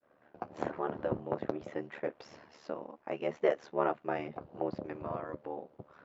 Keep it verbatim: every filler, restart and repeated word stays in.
It's one of the most recent trips, so I guess that's one of my most memorable